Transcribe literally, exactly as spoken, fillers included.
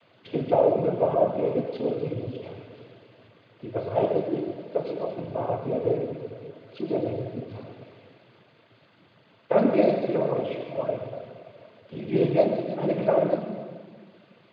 Im Glauben bewahrt werde zur Welt, die das Heilige, das in offenbart werde, zu der Welt mitmacht. Dann werdet ihr euch freuen, die wir jetzt alle glauben.